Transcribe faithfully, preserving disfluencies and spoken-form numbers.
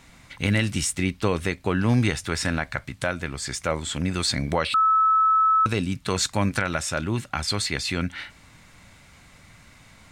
en el Distrito de Columbia, esto es en la capital de los Estados Unidos, en Washington. Delitos contra la salud, asociación